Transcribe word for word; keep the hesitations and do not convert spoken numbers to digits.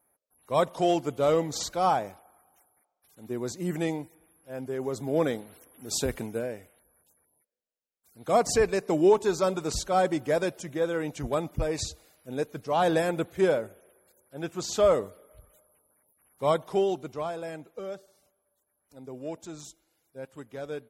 God called the dome sky, and there was evening and there was morning the second day. And God said, let the waters under the sky be gathered together into one place, and let the dry land appear. And it was so. God called the dry land earth, and the waters that were gathered